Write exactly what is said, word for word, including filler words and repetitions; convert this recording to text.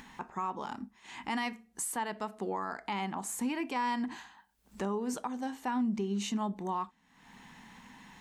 a problem. And I've said it before, and I'll say it again, those are the foundational blocks.